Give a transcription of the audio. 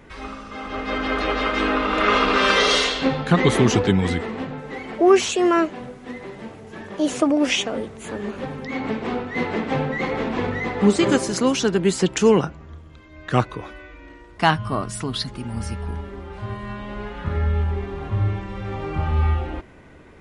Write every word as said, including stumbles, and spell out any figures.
Kako slušate muziku? Ušima i slušalicama. Muzika se sluša da bi se čula. Kako? Kako slušati muziku?